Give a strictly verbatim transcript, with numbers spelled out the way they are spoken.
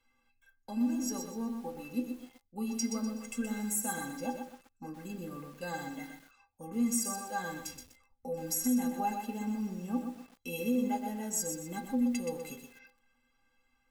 Omwezi ogwokubiri guyitibwa Mukutulansanja mu lulimi Oluganda olw'ensonga nti omusana gwakiramu nnyo era endagala zonna ku bitooke